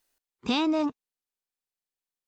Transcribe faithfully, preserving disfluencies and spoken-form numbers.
定年